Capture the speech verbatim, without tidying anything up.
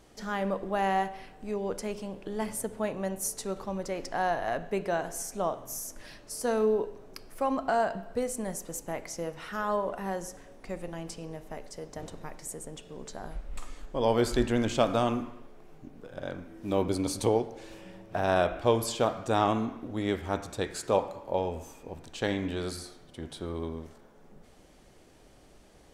Time where you're taking less appointments to accommodate uh, bigger slots. So from a business perspective, how has COVID nineteen affected dental practices in Gibraltar? Well, obviously during the shutdown, uh, no business at all. Uh, post shutdown, we have had to take stock of, of the changes due to